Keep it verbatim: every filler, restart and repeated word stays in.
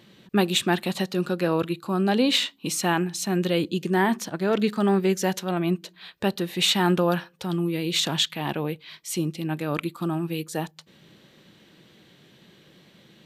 Megismerkedhetünk a Georgikonnal is, hiszen Szendrei Ignác a Georgikonon végzett, valamint Petőfi Sándor tanúja is, Sas Károly szintén a Georgikonon végzett.